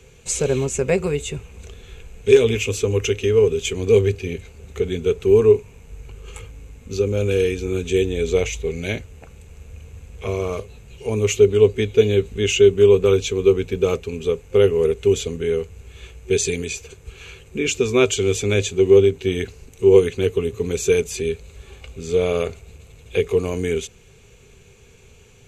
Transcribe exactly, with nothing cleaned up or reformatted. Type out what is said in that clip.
Profesore Musabegoviću? Ja lično sam očekivao da ćemo dobiti kandidaturu. Za mene je iznenađenje zašto ne. A ono što je bilo pitanje više je bilo da li ćemo dobiti datum za pregovore. Tu sam bio pesimista. Ništa značajno se neće dogoditi u ovih nekoliko meseci za ekonomiju.